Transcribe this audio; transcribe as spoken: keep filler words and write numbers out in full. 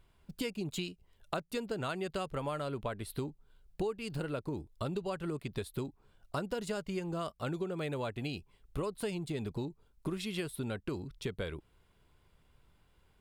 ప్రత్యేకించి అత్యంత నాణ్యతా ప్రమాణాలు పాటిస్తూ, పోటీ ధరలకు అందుబాటులోకి తెస్తూ, అంతర్జాతీయంగా అనుగుణమైనవాటిని ప్రోత్సహించేందుకు కృషి చేస్తున్నట్టు చెప్పారు.